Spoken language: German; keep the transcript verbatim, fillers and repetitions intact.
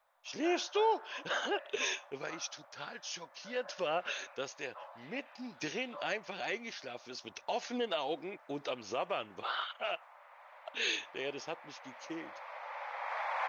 Schläfst du? Weil ich total schockiert war, dass der mittendrin einfach eingeschlafen ist mit offenen Augen und am Sabbern war. Naja, das hat mich gekillt.